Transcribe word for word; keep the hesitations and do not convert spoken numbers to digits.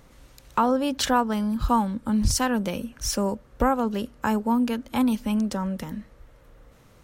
I'll be traveling home on Saturday, so probably I won't get anything done then.